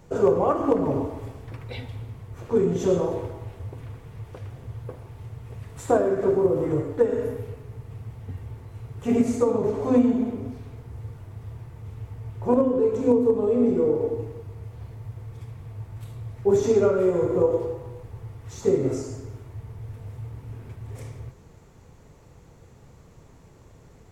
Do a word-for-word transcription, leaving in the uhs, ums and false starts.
それはマルコの福音書の伝えるところによってキリストの福音、この出来事の意味を教えられようとしています。